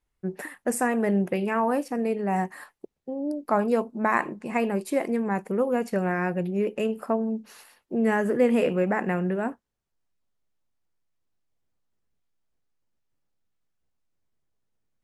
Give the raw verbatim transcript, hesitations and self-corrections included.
assignment với nhau ấy, cho nên là cũng có nhiều bạn thì hay nói chuyện, nhưng mà từ lúc ra trường là gần như em không à, giữ liên hệ với bạn nào nữa.